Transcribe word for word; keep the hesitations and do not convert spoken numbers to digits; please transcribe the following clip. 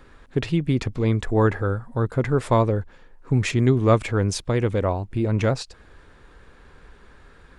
Could he be to blame toward her, or could her father, whom she knew loved her in spite of it all, be unjust?